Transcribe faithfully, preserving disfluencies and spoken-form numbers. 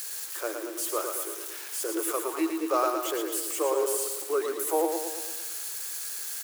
Keinen Zweifel. Seine Favoriten waren James Joyce, William Faulkner